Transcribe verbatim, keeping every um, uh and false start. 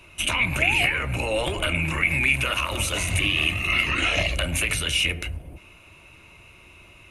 Stompy hairball and bring me the house's deed. And fix the ship.